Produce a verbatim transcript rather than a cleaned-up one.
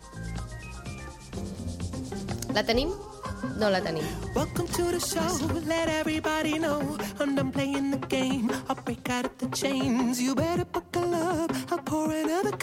La tenim? No la tenim. Welcome to the show. Let everybody know I'm done playing the game. I'll break out of the chains. You better buckle up. I'll pour another